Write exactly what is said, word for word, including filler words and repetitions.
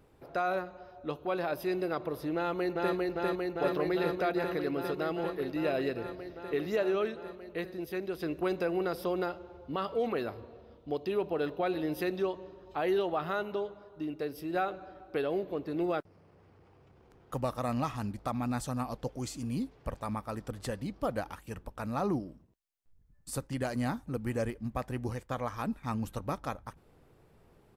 los cuales ascienden aproximadamente a cuatro mil hectáreas que le mencionamos el día de ayer. El día de hoy, este incendio se encuentra en una zona más húmeda, motivo por el cual el incendio ha ido bajando de intensidad, pero aún continúa. Kebakaran lahan di Taman Nasional Otokuis ini pertama kali terjadi pada akhir pekan lalu. Setidaknya lebih dari empat ribu hektar lahan hangus terbakar